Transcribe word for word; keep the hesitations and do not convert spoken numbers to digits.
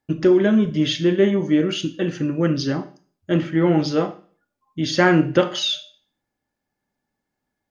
Ntawla i d-yeclala uvirus n alef n wanza, anflyunza, yesɛan ddeqs